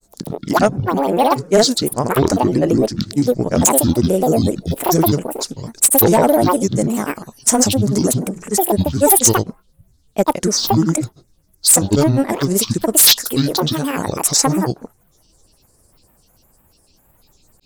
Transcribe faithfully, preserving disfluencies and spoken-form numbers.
Ja, jeg synes det var godt at lille lidt i hvor jeg har det lægger jeg med. Så jeg har ikke den her samtidig med det. At du skulle så den at du vil skrive på skrive på her altså sammen.